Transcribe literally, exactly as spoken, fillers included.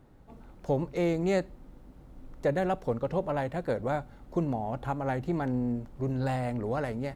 ผมเองเนี่ยจะได้รับผลกระทบอะไรถ้าเกิดว่าคุณหมอทำอะไรที่มันรุนแรงหรือว่าอะไรเงี้ย